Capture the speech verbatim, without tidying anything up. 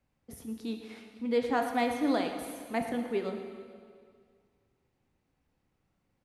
assim, que, que me deixasse mais relax, mais tranquila.